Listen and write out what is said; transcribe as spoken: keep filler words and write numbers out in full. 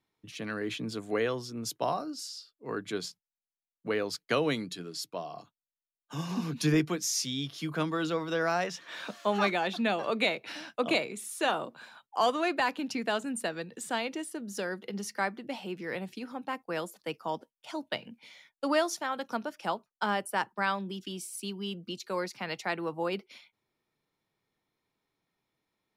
generations of whales in spas, or just whales going to the spa? Do they put sea cucumbers over their eyes? Oh my gosh, no. Okay. Okay, oh. So all the way back in two thousand seven, scientists observed and described a behavior in a few humpback whales that they called kelping. The whales found a clump of kelp. Uh, it's that brown, leafy seaweed beachgoers kind of try to avoid.